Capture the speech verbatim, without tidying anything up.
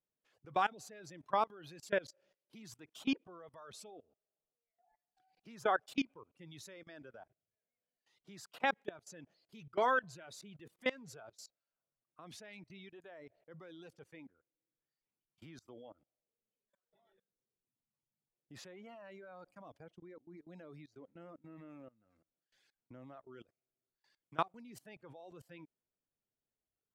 The Bible says in Proverbs, it says, He's the keeper of our soul. He's our keeper. Can you say amen to that? He's kept us and He guards us. He defends us. I'm saying to you today, everybody lift a finger. He's the one. You say, yeah, you, uh, come on, Pastor, we, we, we know He's the one. No, no, no, no, no, no. No, not really. Not when you think of all the things